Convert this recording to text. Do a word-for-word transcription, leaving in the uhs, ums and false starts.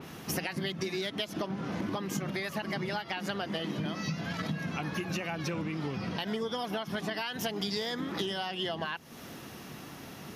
Sagàs Beit diria que és com, com sortir de Cercavila a casa mateix, no? Amb quins gegants heu vingut? Hem vingut amb els nostres gegants, en Guillem i la Guiomar.